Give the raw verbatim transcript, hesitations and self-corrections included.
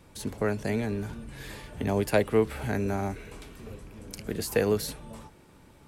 It's an important thing, and you know we tight group and uh, we just stay loose.